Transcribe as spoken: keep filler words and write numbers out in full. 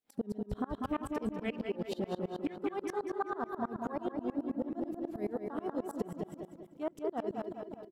Women podcast and radio show. You're going to love my brand new Women of Prayer Bible study. Get to know them.